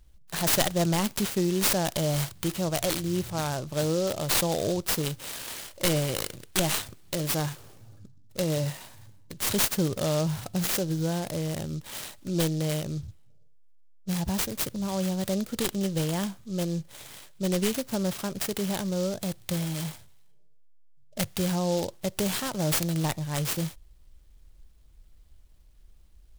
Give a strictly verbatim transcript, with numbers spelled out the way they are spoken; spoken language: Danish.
har svært ved at mærke de følelser af, det kan jo være alt lige fra vrede og sorg til, øh, ja, altså, øh, tristhed og, og så videre. Øh, men, øh, men jeg har bare sådan tænkt mig over, ja, hvordan kunne det egentlig være? Men, men er virkelig kommet frem til det her med, at, øh, at, det har jo, at det har været sådan en lang rejse.